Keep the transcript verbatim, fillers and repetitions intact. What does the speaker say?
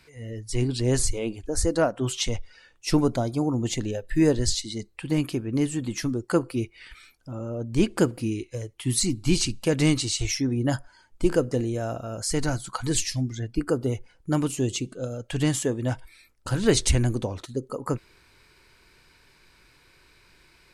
제그레스 얘기다 세다 도스체 춤보다 영어로 붙이리야 퓨어레스 투덴케베 내주디 춤베 급기 어 디급기 투시 디치 캐덴치 셰슈비나 디급들이야 세다 주 카르스 춤브레 디급데 넘버 주치 투덴스웨비나 카르스 체는 것도 알트도